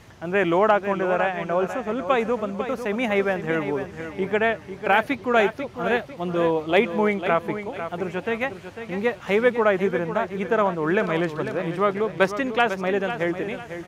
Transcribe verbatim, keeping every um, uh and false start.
ಅಂದರೆ ಲೋಡ್ ಹಾಕೊಂಡಿದ್ದಾರೆ. And also ಸ್ವಲ್ಪ ಇದು ಬಂದ್ಬಿಟ್ಟು ಸೆಮಿ ಹೈವೇ ಅಂತ ಹೇಳ್ಬೋದು. ಈ ಕಡೆ ಟ್ರಾಫಿಕ್ ಕೂಡ ಇತ್ತು, ಅಂದರೆ ಒಂದು ಲೈಟ್ ಮೂವಿಂಗ್ ಟ್ರಾಫಿಕ್, ಅದ್ರ ಜೊತೆಗೆ ಹಿಂಗೆ ಹೈವೇ ಕೂಡ ಇದ್ದಿದ್ದರಿಂದ ಈ ಥರ ಒಂದು ಒಳ್ಳೆ ಮೈಲೇಜ್ ಬಂದಿದೆ. ನಿಜವಾಗ್ಲೂ ಬೆಸ್ಟ್ ಇನ್ ಕ್ಲಾಸ್ ಮೈಲೇಜ್ ಅಂತ ಹೇಳ್ತೀನಿ.